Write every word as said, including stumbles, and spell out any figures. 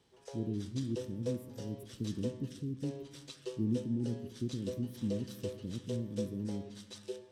wurde Hugo Chavez als Präsident bestätigt. Wenige Monate später, am fünften März, verstarb er an seiner